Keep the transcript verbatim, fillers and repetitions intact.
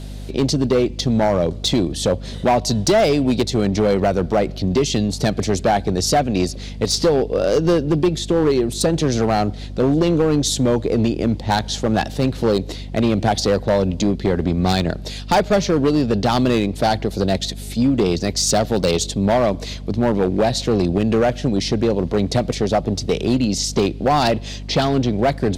into the day tomorrow too. So while today we get to enjoy rather bright conditions, temperatures back in the seventies, it's still uh, the the big story centers around the lingering smoke and the impacts from that. Thankfully, any impacts to air quality do appear to be minor. High pressure really the dominating factor for the next few days, next several days. Tomorrow, with more of a westerly wind direction, we should be able to bring temperatures up into the eighties statewide, challenging records